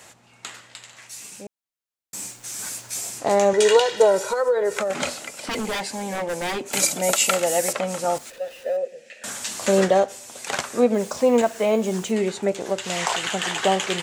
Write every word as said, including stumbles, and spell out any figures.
And we let the carburetor parts sit in gasoline overnight just to make sure that everything's all flushed out and cleaned up. We've been cleaning up the engine too, just to make it look nice. There's a bunch of gunk and